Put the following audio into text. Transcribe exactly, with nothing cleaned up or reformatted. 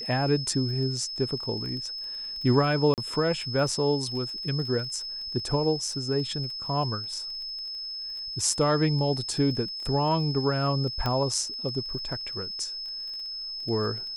added to his difficulties. The arrival of fresh vessels with immigrants, the total cessation of commerce, the starving multitude that thronged around the palace of the Protectorate were